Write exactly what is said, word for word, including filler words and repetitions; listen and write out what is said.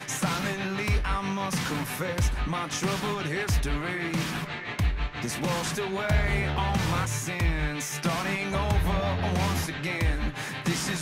Silently I must confess my troubled history. This washed away all my sins, starting over once again. This is